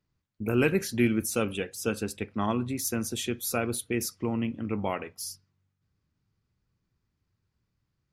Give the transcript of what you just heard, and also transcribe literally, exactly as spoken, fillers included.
The lyrics deal with subjects such as technology, censorship, cyberspace, cloning, and robotics.